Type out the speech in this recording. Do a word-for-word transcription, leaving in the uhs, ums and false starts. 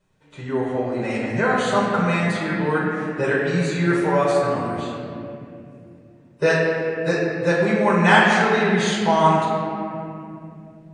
to your holy name. And there are some commands here, Lord, that are easier for us than others. That, that, that we more naturally respond to.